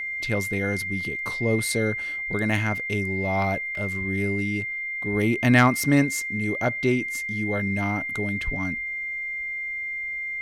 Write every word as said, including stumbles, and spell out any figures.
details there as we get closer. We're going to have a lot of really great announcements, new updates. You are not going to want